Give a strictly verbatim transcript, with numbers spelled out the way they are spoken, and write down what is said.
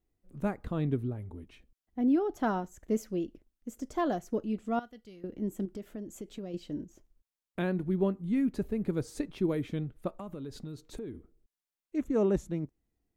That kind of language. And your task this week is to tell us what you'd rather do in some different situations. And we want you to think of a situation for other listeners too. If you're listening